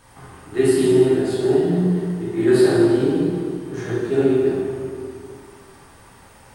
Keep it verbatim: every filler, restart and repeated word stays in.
dessiner la semaine, et puis le samedi, je tire les cartes.